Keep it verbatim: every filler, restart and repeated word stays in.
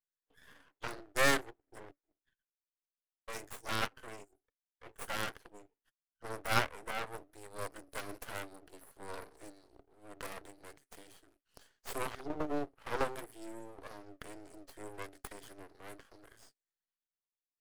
And then exactly, exactly. So that that would be what the downtime would be for in regarding meditation. So how long how long have you um been into meditation or mindfulness?